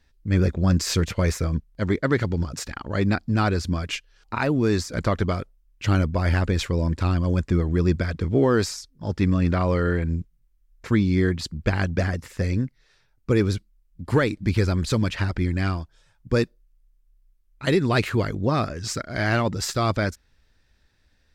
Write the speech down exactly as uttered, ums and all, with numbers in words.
maybe like once or twice um every every couple months now, right? Not not as much. I was I talked about trying to buy happiness for a long time. I went through a really bad divorce, multi-million dollar and three year just bad bad thing, but it was great because I'm so much happier now. But I didn't like who I was. I had all this stuff. I had